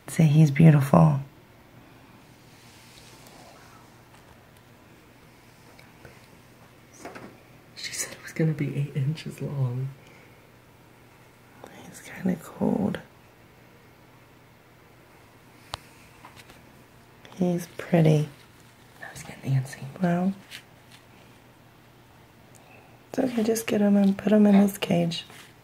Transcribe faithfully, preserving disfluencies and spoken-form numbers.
Say he's beautiful. She said it was gonna be eight inches long. It's kind of cold. He's pretty. Let's get Nancy. Well, so you just get him and put him in his cage.